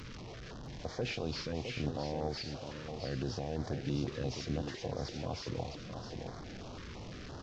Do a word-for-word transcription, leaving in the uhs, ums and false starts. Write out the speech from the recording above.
Officially sanctioned balls are designed to be as symmetrical as possible.